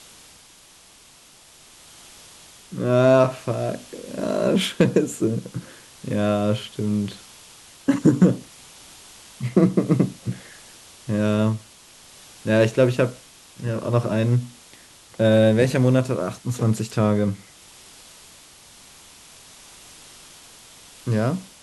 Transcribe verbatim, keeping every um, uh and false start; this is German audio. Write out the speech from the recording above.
Ah, fuck. Ja, scheiße. Ja, stimmt. Ja. Ja, ich glaube, ich habe ja, auch noch einen. Äh, welcher Monat hat achtundzwanzig Tage? Ja?